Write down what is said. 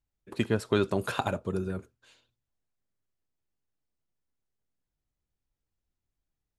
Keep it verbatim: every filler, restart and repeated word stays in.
Por que que as coisas tão caras, por exemplo?